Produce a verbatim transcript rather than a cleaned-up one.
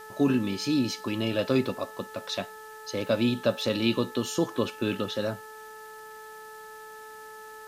kulmi siis, kui neile toidu pakutakse. Seega viitab see liigutus suhtluspüüdlusele.